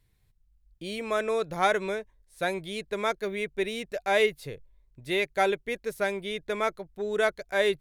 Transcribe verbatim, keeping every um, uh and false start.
ई मनोधर्म सङ्गीतमक विपरीत अछि जे कल्पित सङ्गीतमक पूरक अछि।